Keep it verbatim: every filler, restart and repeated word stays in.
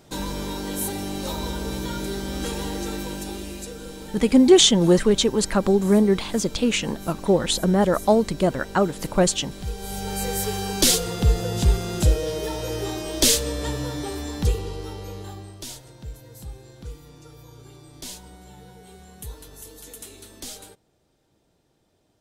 The condition with which it was coupled rendered hesitation, of course, a matter altogether out of the question.